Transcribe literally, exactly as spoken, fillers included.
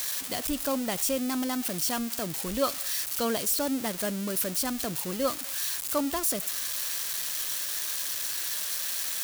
đã thi công đạt trên năm mươi lăm phần trăm tổng khối lượng, cầu Lại Xuân đạt gần mười phần trăm tổng khối lượng. Công tác giải